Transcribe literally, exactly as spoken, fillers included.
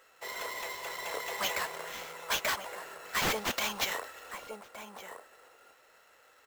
Wake up, wake up, I sense danger, I sense danger.